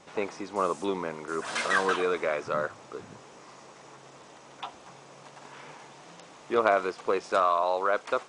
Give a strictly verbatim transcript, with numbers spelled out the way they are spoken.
thinks he's one of the Blue Men group. I don't know where the other guys are, but you'll have this place all wrapped up